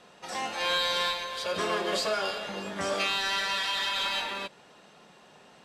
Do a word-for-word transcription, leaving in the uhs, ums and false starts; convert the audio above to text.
Saludos a